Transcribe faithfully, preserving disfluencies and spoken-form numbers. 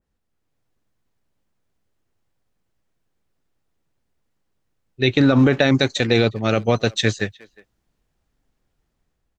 लेकिन लंबे टाइम तक चलेगा तुम्हारा बहुत अच्छे से।